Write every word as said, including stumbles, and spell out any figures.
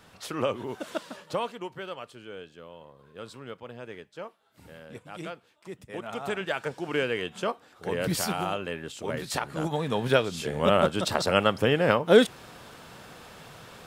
주려고 정확히 높이에다 맞춰줘야죠. 연습을 몇 번 해야 되겠죠? 예, 약간 옷 끝에를 약간 구부려야 되겠죠? 그래야 잘 내릴 수가 있습니다. 그 구멍이 너무 작은데. 정말 아주 자상한 남편이네요. 아유.